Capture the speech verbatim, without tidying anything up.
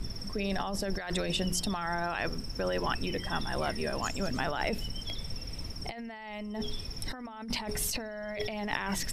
Queen, also graduation's tomorrow. I really want you to come. I love you. I want you in my life. And then her mom texts her and asks